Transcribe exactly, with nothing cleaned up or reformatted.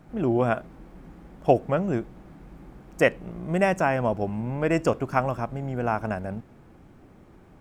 ไม่รู้ฮะหกมั้งหรือเจ็ดไม่แน่ใจหมอผมไม่ได้จดทุกครั้งหรอกครับไม่มีเวลาขนาดนั้น